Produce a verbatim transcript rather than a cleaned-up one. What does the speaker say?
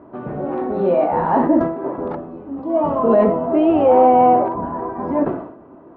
Yeah. Let's see it.